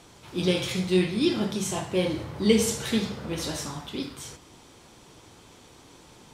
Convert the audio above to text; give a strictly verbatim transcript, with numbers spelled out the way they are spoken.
Il a écrit deux livres qui s'appellent L'Esprit mai soixante-huit